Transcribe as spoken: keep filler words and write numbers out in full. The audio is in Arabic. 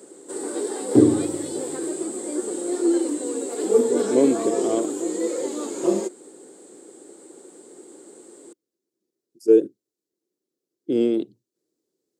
ممكن اه زي مم.